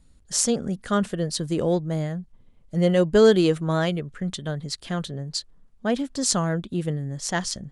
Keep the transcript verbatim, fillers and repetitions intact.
The saintly confidence of the old man, and the nobility of mind imprinted on his countenance, might have disarmed even an assassin.